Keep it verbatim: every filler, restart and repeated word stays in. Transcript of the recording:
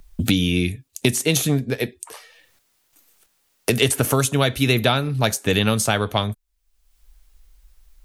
be, it's interesting. It, it, it's the first new I P they've done. Like they didn't own Cyberpunk.